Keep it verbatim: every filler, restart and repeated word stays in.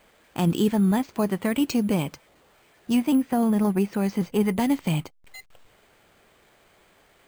and even less for the thirty-two bit. Using so little resources is a benefit.